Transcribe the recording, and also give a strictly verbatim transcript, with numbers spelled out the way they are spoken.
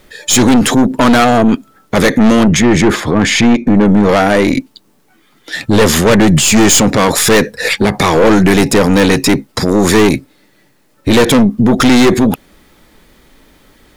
Sur une troupe en armes, avec mon Dieu, je franchis une muraille. Les voies de Dieu sont parfaites, la parole de l'Éternel est éprouvée. Il est un bouclier pour